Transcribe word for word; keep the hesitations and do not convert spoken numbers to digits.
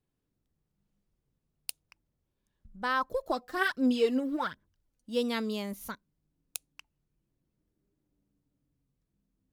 Baako kɔka mmienu ho a, yenya mmiɛnsa.